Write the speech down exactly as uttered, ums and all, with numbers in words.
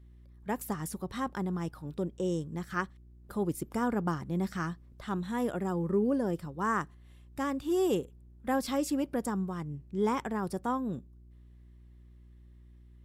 รักษาสุขภาพอนามัยของตนเองนะคะโควิด สิบเก้า ระบาดเนี่ยนะคะทำให้เรารู้เลยค่ะว่าการที่เราใช้ชีวิตประจำวันและเราจะต้อง